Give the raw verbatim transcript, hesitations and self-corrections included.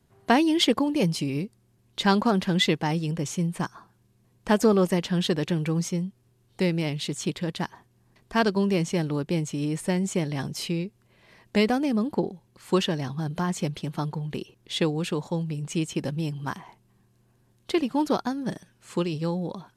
白银是供电局，长矿城是白银的心脏。它坐落在城市的正中心，对面是汽车站。它的供电线路遍及三县两区，北到内蒙古，辐射两万八千平方公里，是无数轰鸣机器的命脉。这里工作安稳，福利优渥，